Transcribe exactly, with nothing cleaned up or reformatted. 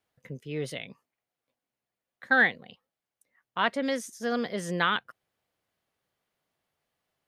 confusing. Currently, optimism is not